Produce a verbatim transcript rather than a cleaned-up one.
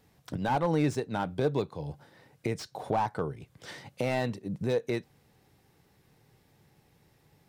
Not only is it not biblical, it's quackery. And the it